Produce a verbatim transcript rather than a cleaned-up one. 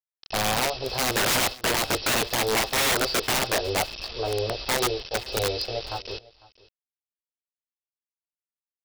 อ๋อคือทำแบบเวลาไปเจอกันแล้วก็รู้สึกว่าเหมือนแบบมันไม่ค่อยโอเคใช่ไหมครับ